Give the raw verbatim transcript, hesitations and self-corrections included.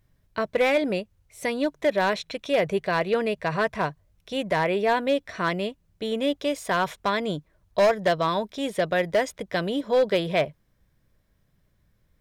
अप्रैल में, संयुक्त राष्ट्र के अधिकारियों ने कहा था, कि दारेया में खाने, पीने के साफ़ पानी, और दवाओं की ज़बरदस्त कमी हो गई है.